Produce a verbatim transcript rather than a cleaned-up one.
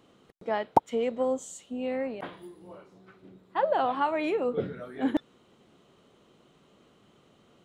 Got tables here. Yeah. Hello, how are you?